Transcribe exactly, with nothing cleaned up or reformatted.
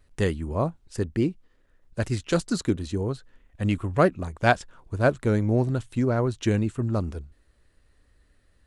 "There you are," said B. "That is just as good as yours, and you can write like that without going more than a few hours' journey from London."